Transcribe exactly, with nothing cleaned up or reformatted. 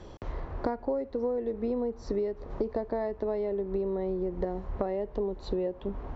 какой твой любимый цвет и какая твоя любимая еда по этому цвету